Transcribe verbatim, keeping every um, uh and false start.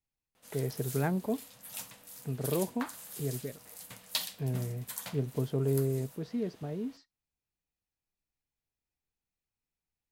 que es el blanco, el rojo y el verde. Eh, y el pozole, pues sí, es maíz.